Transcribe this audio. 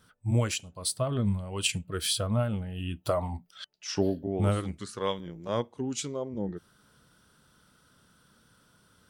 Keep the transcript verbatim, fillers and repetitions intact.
мощно поставлено, очень профессионально, и там... Шоу «Голос», наверное... ты сравнил, накруче намного.